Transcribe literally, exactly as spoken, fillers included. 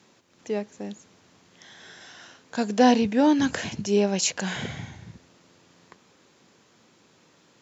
когда ребенок девочка